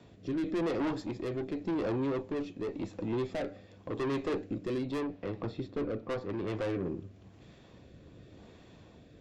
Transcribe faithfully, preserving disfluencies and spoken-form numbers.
Juniper Networks is advocating a new approach that is unified, automated, intelligent, and consistent across any environment.